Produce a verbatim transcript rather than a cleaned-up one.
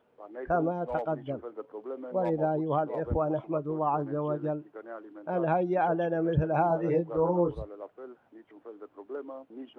كما تقدم. ولذا أيها الإخوة نحمد الله عز وجل أن هيأ لنا مثل هذه الدروس